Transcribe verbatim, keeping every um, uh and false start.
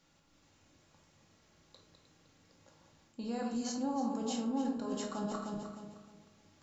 я объясню вам почему и точка